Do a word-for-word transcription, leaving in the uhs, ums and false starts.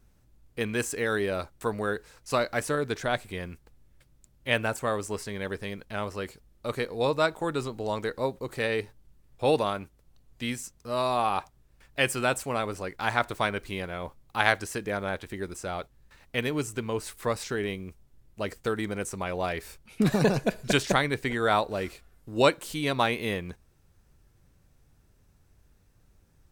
in this area from where, so I, I started the track again, and that's where I was listening and everything, and I was like, okay, well, that chord doesn't belong there. Oh, okay, hold on, these, ah, and so that's when I was like, I have to find the piano. I have to sit down and I have to figure this out, and it was the most frustrating, like, thirty minutes of my life, just trying to figure out, like, what key am I in?